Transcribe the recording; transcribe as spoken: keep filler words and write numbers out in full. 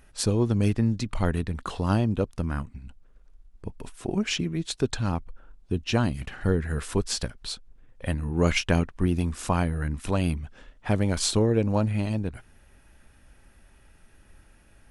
So the maiden departed and climbed up the mountain. But before she reached the top, the giant heard her footsteps, and rushed out breathing fire and flame, having a sword in one hand and